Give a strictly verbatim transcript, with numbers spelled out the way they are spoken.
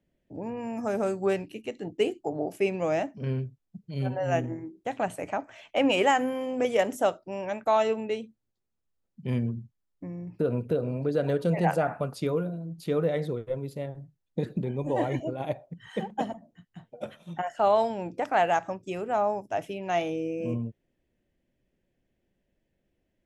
cũng hơi hơi quên cái cái tình tiết của bộ phim rồi á. Ừ. Ừ. Cho nên là Ừ. chắc là sẽ khóc. Em nghĩ là anh bây giờ anh search anh coi luôn đi. Ừ. Ừ. Tưởng tưởng bây giờ nếu trên trên rạp còn chiếu chiếu để anh rủ em đi xem. Đừng có bỏ anh ở lại. À không, chắc là rạp không chiếu đâu, tại phim này Ừ.